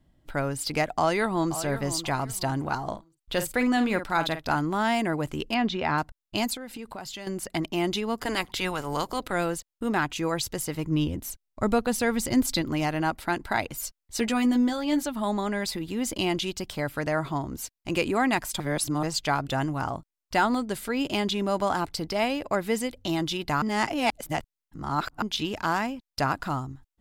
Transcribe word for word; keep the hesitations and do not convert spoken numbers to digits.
pros to get all your home all service your home, jobs done home. well. Just, Just bring them your project online or with the Angie app, answer a few questions, and Angie will connect you with local pros who match your specific needs. Or book a service instantly at an upfront price. So join the millions of homeowners who use Angie to care for their homes and get your next service job done well. Download the free Angie mobile app today or visit Angie dot net. That's Angie dot com.